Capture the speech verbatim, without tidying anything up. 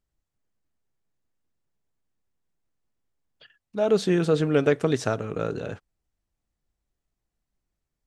Claro, sí, o sea, simplemente actualizar, ¿verdad? Ya